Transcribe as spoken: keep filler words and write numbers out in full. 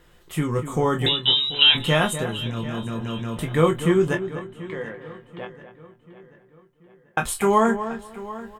To record your podcast, there's no, no, no, no, no. To go to the App Store.